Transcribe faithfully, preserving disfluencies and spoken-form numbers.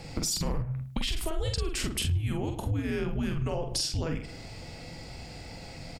So we should finally do a trip to New York where we're not, like,